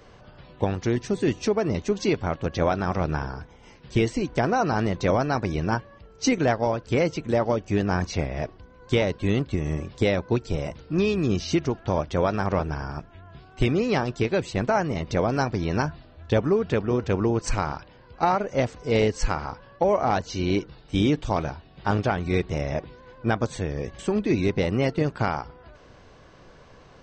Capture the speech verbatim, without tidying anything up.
공주 추수 초반에 죽지 발도 제와 나로나 계시 장나나네 제와 나바이나 직래고 계직래고 주나체 계든든 계고계 니니 시죽토 제와 나로나 대민양 계급 현다네 제와 나바이나 w w w dot r f a dot org 第套了昂张粤北那不是松对粤北那段卡